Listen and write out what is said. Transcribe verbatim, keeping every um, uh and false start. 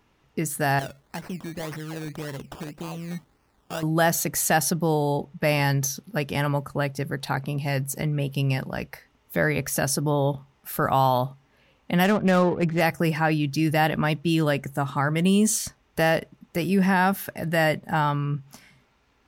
is that I think you guys are really good at taking less accessible bands like Animal Collective or Talking Heads and making it like very accessible for all. And I don't know exactly how you do that. It might be like the harmonies that that you have that um